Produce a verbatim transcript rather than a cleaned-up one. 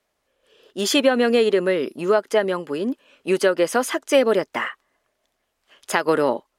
이십여 명의 이름을 유학자 명부인 유적에서 삭제해버렸다. 자고로